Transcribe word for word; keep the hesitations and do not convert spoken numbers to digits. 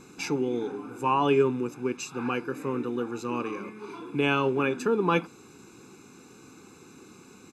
actual volume with which the microphone delivers audio. Now, when I turn the mic